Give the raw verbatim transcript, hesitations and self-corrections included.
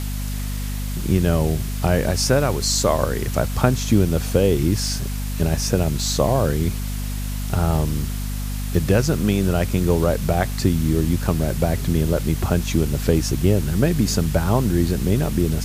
you know, I, I said I was sorry. If I punched you in the face and I said I'm sorry, um, it doesn't mean that I can go right back to you or you come right back to me and let me punch you in the face again. There may be some boundaries. It may not be in a